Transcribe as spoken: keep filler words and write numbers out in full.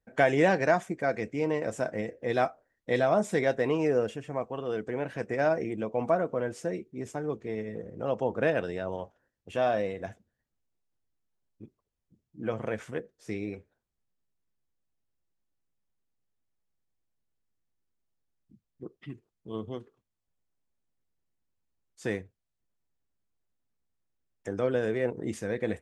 calidad gráfica que tiene, o sea, eh, el, a- el avance que ha tenido, yo ya me acuerdo del primer G T A y lo comparo con el seis y es algo que no lo puedo creer, digamos. Ya eh, las- los refre... Sí, ujú, sí, el doble de bien y se ve que el